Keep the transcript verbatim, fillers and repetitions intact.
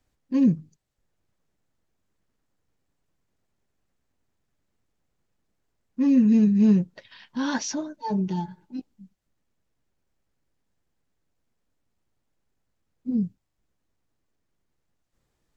うん。うん、うん、うん。ああ、そうなんだ。うん、うん、